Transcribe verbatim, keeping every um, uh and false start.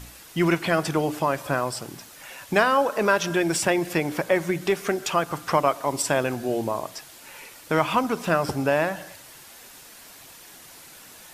you would have counted all five thousand. Now imagine doing the same thing for every different type of product on sale in Walmart. There are one hundred thousand there,